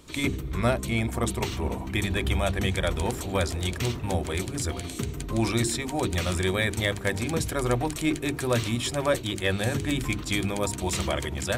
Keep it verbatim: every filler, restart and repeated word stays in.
на инфраструктуру. Перед акиматами городов возникнут новые вызовы. Уже сегодня назревает необходимость разработки экологичного и энергоэффективного способа организации